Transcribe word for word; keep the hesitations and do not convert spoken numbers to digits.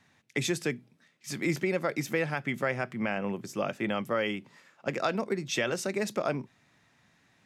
it's just a he's, he's been a very, he's been a happy, very happy man all of his life. You know, I'm very I, I'm not really jealous, I guess, but I'm